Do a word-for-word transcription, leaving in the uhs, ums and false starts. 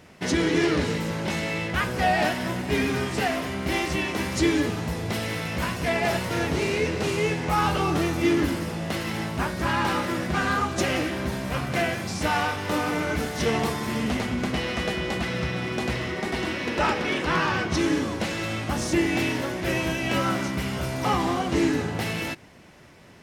To you, I can't confuse and vision the two. I can't believe me following you. I climb a mountain, I can't decide to jump me. Right behind you, I see the millions on you.